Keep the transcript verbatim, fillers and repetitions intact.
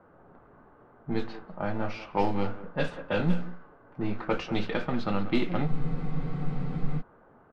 mit einer Schraube F M, nee Quatsch, nicht F M, sondern B M.